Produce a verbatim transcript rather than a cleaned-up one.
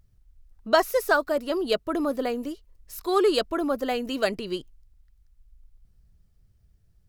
Bus సౌకర్యం ఎప్పుడు మొదలైంది, స్కూలు ఎప్పుడు మొదలైంది వంటివి.